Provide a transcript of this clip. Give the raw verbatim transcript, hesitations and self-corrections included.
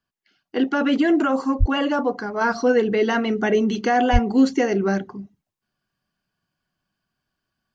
El pabellón rojo cuelga boca abajo del velamen para indicar la angustia del barco.